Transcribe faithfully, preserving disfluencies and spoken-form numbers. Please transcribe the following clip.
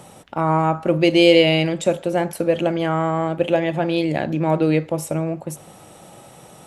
a provvedere in un certo senso per la mia, per la mia famiglia, di modo che possano comunque